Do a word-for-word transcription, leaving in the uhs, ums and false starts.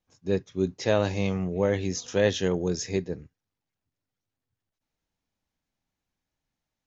that would tell him where his treasure was hidden.